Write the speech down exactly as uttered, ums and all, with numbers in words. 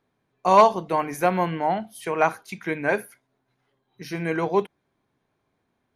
Or, dans les amendements sur l'article neuf, je ne le retrouve pas.